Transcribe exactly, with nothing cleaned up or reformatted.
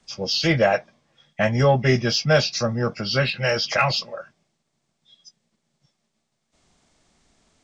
will see that, and you'll be dismissed from your position as counselor.